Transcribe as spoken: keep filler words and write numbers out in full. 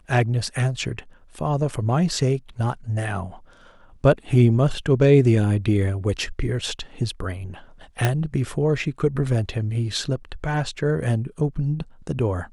Agnes answered, "Father, for my sake, not now." But he must obey the idea which pierced his brain, and before she could prevent him, he slipped past her and opened the door.